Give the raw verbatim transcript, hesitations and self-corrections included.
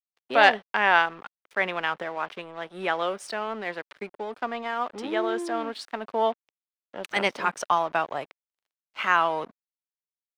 But, Yeah. um, for anyone out there watching, like, Yellowstone, there's a prequel coming out to Yellowstone, Mm. which is kinda cool. That's And it awesome. talks all about, like, how